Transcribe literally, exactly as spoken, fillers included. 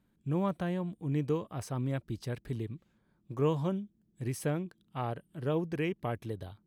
ᱱᱚᱣᱟ ᱛᱟᱭᱚᱢ ᱩᱱᱤ ᱫᱚ ᱚᱥᱚᱢᱤᱭᱟ ᱯᱷᱤᱪᱟᱨ ᱯᱷᱤᱞᱤᱢ ᱜᱨᱚᱦᱚᱱ, ᱨᱤᱥᱟᱝ ᱟᱨ ᱨᱚᱣᱩᱫᱽ ᱨᱮᱭ ᱯᱟᱴ ᱞᱮᱫᱟ ᱾